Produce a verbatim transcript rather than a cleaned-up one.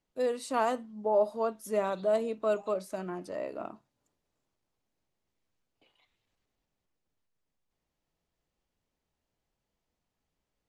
फिर शायद बहुत ज्यादा ही पर पर्सन आ जाएगा।